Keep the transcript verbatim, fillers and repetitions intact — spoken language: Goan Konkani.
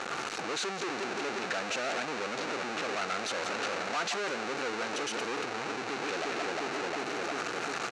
वसंत ऋतूतल्या पिकांच्या आणि वनस्पतींच्या पानांचा पाचव्या रंगद्रव्यांचा स्रोत म्हणून उपयोग केला.